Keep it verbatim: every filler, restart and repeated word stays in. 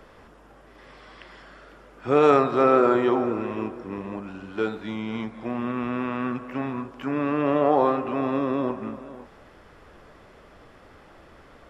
هذا يومكم الذي كنتم توعدون